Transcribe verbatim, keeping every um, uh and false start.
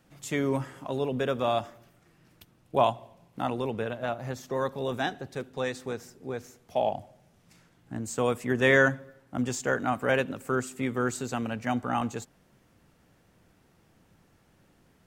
to a little bit of a, well, not a little bit, a historical event that took place with, with Paul. And so if you're there, I'm just starting off right in the first few verses. I'm going to jump around just